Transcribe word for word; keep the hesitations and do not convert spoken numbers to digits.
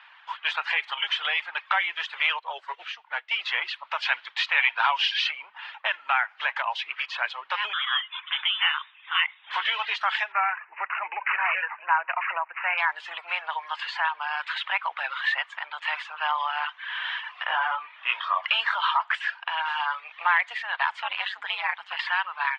Dus dat geeft een luxe leven en dan kan je dus de wereld over op zoek naar D J's, want dat zijn natuurlijk de sterren in de house scene, en naar plekken als Ibiza en zo. Dat doe je. Voortdurend is de agenda, wordt er een blokje gezet? Nee, nou, de afgelopen twee jaar natuurlijk minder, omdat we samen het gesprek op hebben gezet. En dat heeft er wel uh, uh, ingehakt. ingehakt. Uh, maar het is inderdaad zo, de eerste drie jaar dat wij samen waren,